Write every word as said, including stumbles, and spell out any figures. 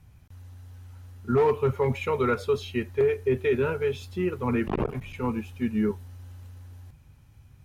L'autre fonction de la société était d'investir dans les productions du studio.